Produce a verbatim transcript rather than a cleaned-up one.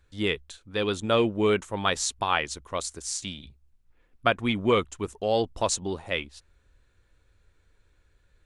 Yet there was no word from my spies across the sea, but we worked with all possible haste.